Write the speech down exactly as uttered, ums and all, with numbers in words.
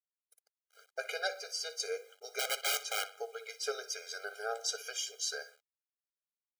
A connected city will give an end-to-end public utilities and enhance efficiency.